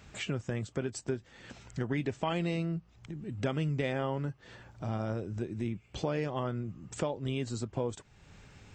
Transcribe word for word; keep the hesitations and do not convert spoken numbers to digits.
of things, but it's the, the redefining, dumbing down, uh, the the play on felt needs as opposed to